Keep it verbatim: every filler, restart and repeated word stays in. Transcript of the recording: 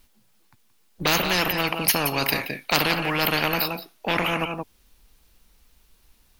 Barne ernalkuntza daukate, arren bular-hegalak organo